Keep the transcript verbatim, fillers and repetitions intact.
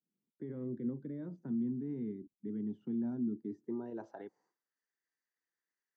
Pero aunque no creas, también de, de Venezuela, lo que es tema de las arepas.